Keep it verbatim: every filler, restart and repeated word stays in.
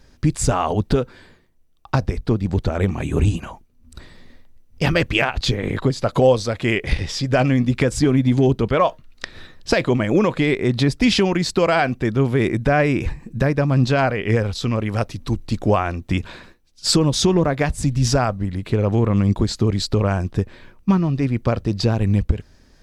Pizza Hut ha detto di votare Maiorino. E a me piace questa cosa che si danno indicazioni di voto, però sai com'è? Uno che gestisce un ristorante dove dai, dai da mangiare e sono arrivati tutti quanti, sono solo ragazzi disabili che lavorano in questo ristorante, ma non devi parteggiare né per